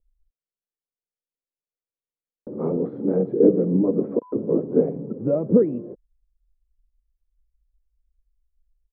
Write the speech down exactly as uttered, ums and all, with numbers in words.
I will snatch every motherfucking birthday. The Priest.